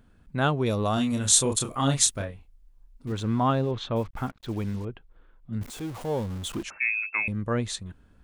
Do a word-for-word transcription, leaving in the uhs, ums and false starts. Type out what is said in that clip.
Now we are lying in a sort of ice bay. There is a mile or so of pack to windward, and two horns which are embracing us.